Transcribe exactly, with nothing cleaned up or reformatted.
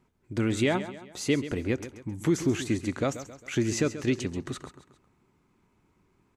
Друзья, всем привет! Вы слушаете эс ди каст, шестьдесят третий выпуск.